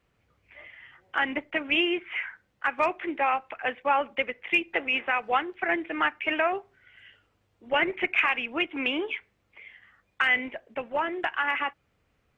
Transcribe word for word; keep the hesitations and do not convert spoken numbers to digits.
And the T Vs, I've opened up as well. There were three T Vs. I one for under my pillow, one to carry with me, and the one that I had